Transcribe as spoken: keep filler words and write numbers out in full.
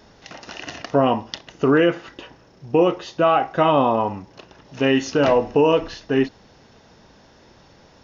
from thrift books dot com. They sell books. They